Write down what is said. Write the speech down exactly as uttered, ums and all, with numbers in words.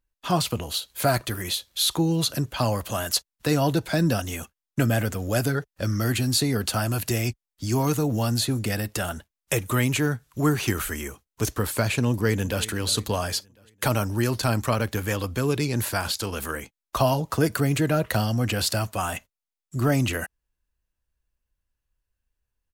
Hospitals, factories, schools, and power plants, they all depend on you. No matter the weather, emergency, or time of day, you're the ones who get it done. At Grainger, we're here for you with professional-grade industrial supplies. Count on real-time product availability and fast delivery. Call, click Grainger dot com, or just stop by. Grainger.